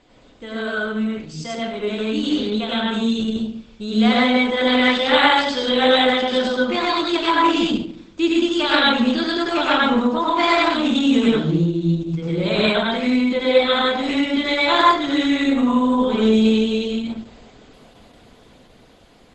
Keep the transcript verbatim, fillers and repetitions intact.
Tom savait Picardie, il allait à la chasse, à la chasse au père Picardie, Titi Carabie, Toto Carabou, compère Picardie, téléra-tu, téléra-tu, téléra-tu mourir.